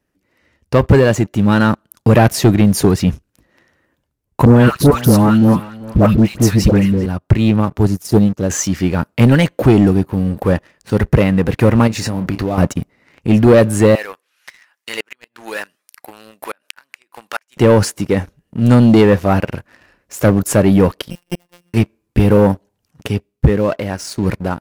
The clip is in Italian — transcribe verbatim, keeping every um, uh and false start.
Top della settimana, Orazio Grinzosi. Come lo scorso anno, Fabrizio si prende la prima posizione in classifica e non è quello che comunque sorprende, perché ormai ci siamo abituati. Il due a zero nelle prime due, comunque anche con partite ostiche, non deve far strabuzzare gli occhi. Che però, che però è assurda